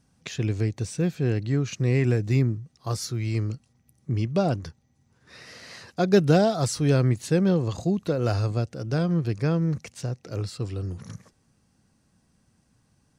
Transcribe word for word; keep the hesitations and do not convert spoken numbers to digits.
כשלבית הספר הגיעו שני ילדים עשויים מבד. אגדה עשויה מצמר וחוט על אהבת אדם וגם קצת על סובלנות.